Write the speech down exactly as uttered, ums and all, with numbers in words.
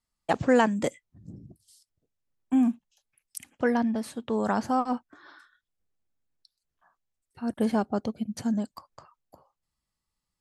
야, 폴란드. 응, 폴란드 수도라서 바르샤바도 괜찮을 것 같고.